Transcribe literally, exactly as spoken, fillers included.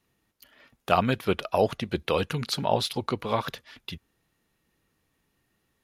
Damit wird auch die Bedeutung zum Ausdruck gebracht, die